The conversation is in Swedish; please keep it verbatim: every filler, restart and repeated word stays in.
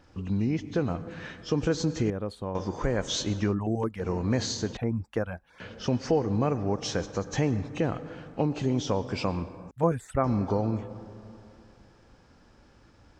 Myterna som presenteras av chefsideologer och mästertänkare som formar vårt sätt att tänka omkring saker som vad är framgång?